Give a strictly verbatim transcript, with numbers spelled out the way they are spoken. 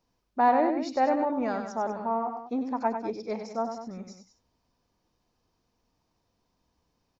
برای بیشتر ما میانسال‌ها، این فقط یک احساس نیست.